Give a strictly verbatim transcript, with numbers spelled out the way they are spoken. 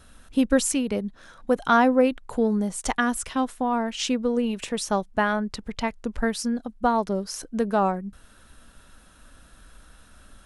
He proceeded, with irate coolness, to ask how far she believed herself bound to protect the person of Baldos the guard.